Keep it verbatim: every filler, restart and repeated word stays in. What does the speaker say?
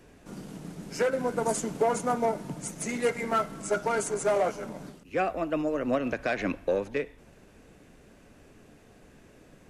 Želimo da vas upoznamo s ciljevima za koje se zalažemo. Ja onda moram, moram da kažem ovde